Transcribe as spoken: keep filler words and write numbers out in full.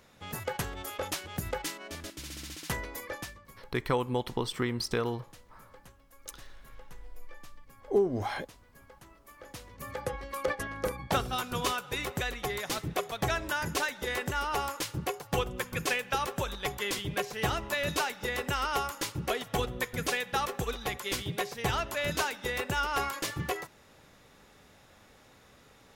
Decode multiple streams still. Oh.